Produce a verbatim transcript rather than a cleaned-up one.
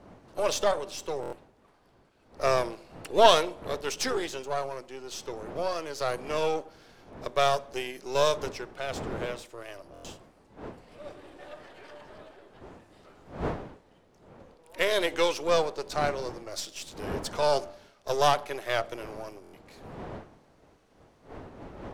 I want to start with a story. Um, one, uh, there's two reasons why I want to do this story. One is I know about the love that your pastor has for animals. And it goes well with the title of the message today. It's called A Lot Can Happen in One Week.